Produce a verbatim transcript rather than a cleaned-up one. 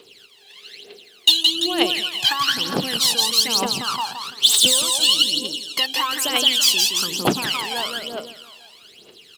因为他很会说笑话，所以跟他在一起很快乐。